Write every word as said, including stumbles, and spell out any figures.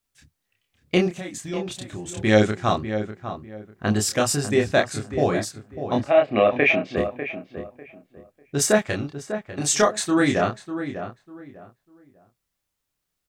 indicates the obstacles to be overcome, and discusses the effects of poise on personal efficiency. The second instructs the reader